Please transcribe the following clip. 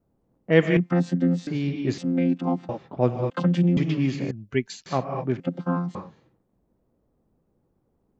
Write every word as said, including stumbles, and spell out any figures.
Every presidency is made up of continuities and breaks up with the past.